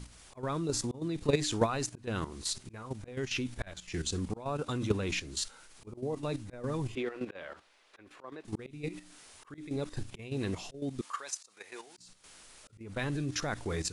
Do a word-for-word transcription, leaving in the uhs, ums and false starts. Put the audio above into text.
Around this lonely place rise the downs, now bare sheep pastures and broad undulations, with a wart-like barrow here and there, and from it radiate, creeping up to gain and hold the crests of the hills, the abandoned trackways